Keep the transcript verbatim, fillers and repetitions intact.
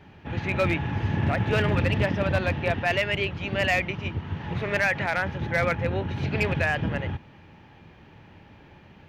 किसी को भी साथियों ने पता नहीं कैसा पता लग गया। पहले मेरी एक जीमेल आईडी थी, उसमें मेरा अठारह सब्सक्राइबर थे, वो किसी को नहीं बताया था मैंने।